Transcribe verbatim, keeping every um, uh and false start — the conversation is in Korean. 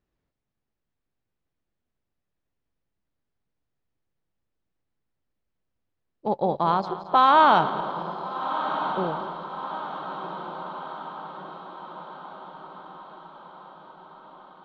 어, 어, 아, 솥밥. 어,